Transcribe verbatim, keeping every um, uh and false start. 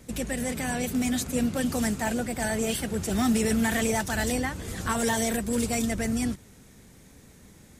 Hay que perder cada vez menos tiempo en comentar lo que cada día dice Puigdemont. Vive en una realidad paralela, habla de república independiente.